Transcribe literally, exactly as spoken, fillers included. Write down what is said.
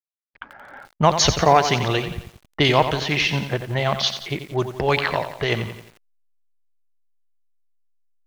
Not surprisingly, the opposition announced it would boycott them.